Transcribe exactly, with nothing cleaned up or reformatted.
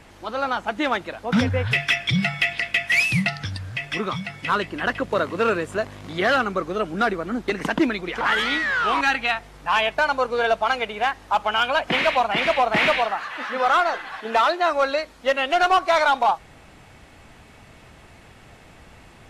முதல்ல நான் சத்தியம் வாங்கிக்கிறேன். Okay take it. முருகா, நாளைக்கு நடக்க போற குதிரை ரேஸ்ல ஏழாம் நம்பர் குதிரை முன்னாடி வரணும், எனக்கு சத்தியம் பண்ணி குடியா. போங்க இருக்க, நான் எட்டாம் நம்பர் குதிரையில பணம் கட்டிக்கிறேன். அப்ப நாங்களா எங்க போறதா எங்க போறதா எங்க போறதா? இவரான இந்த அழிஞ்சாங்கொல்லு என்ன என்னென்னமோ கேக்குறான்பா.